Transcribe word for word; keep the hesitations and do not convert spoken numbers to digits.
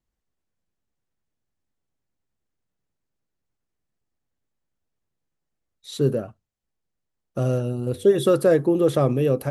是的。呃，所以说在工作上没有太